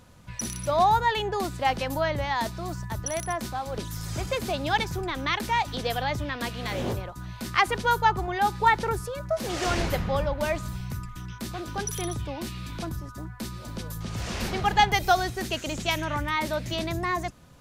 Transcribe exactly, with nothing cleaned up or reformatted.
Toda la industria que envuelve a tus atletas favoritos. Este señor es una marca y de verdad es una máquina de dinero. Hace poco acumuló cuatrocientos millones de followers. ¿Cuántos tienes tú? ¿Cuántos tienes tú? Lo importante de todo esto es que Cristiano Ronaldo tiene más de